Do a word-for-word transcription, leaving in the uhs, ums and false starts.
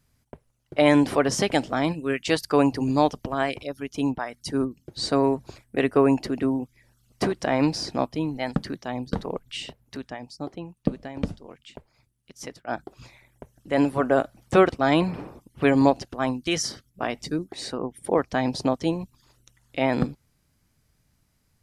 And for the second line, we're just going to multiply everything by two. So we're going to do two times nothing, then two times the torch, two times nothing, two times the torch, et cetera. Then for the third line, we're multiplying this by two, so four times nothing, and